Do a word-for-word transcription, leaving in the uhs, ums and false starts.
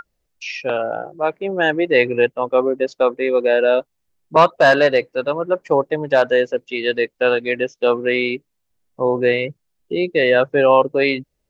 अच्छा, बाकी मैं भी देख लेता हूँ कभी डिस्कवरी वगैरह। बहुत पहले देखता था, मतलब छोटे में ज्यादा ये सब चीजें देखता था कि डिस्कवरी हो गई, ठीक है, या फिर और कोई